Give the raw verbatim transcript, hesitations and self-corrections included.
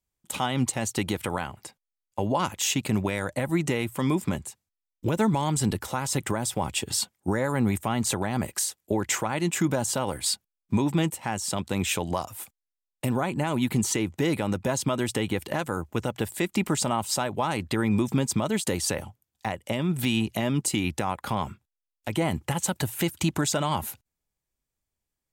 time-tested gift around. A watch she can wear every day for movement. Whether mom's into classic dress watches, rare and refined ceramics, or tried-and-true bestsellers, Movement has something she'll love. And right now, you can save big on the best Mother's Day gift ever with up to fifty percent off site-wide during Movement's Mother's Day sale at M V M T dot com. Again, that's up to fifty percent off.